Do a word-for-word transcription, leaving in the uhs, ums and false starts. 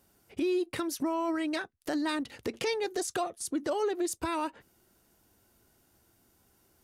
He comes roaring up the land, the King of the Scots with all of his power.